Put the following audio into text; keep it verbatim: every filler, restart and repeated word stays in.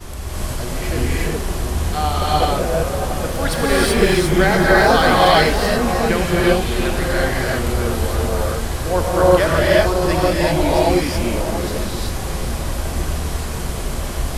Uh, the first one is when you grab your allies, don't build or forget that thing that you always need.